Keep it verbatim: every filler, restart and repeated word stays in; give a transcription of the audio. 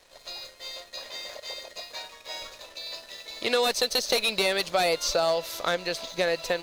You know what, since it's taking damage by itself, I'm just gonna attempt